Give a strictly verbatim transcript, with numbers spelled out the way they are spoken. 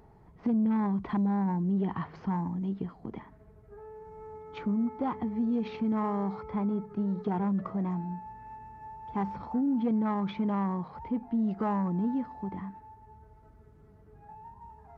ز ناتمامی افسانه خودم. چون دعوی شناختن دیگران کنم که از خوی ناشناخته بیگانه خودم.